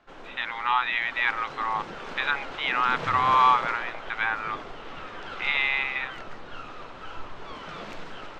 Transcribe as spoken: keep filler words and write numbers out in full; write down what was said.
Sì, Luna, devi vederlo però, pesantino eh, però veramente bello. E